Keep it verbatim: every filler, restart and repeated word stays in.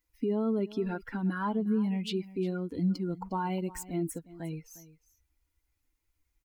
Feel like you have come out of the energy field into a quiet, expansive place.